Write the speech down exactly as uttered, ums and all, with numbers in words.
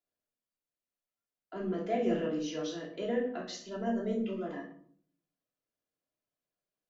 En matèria religiosa eren extremadament tolerant.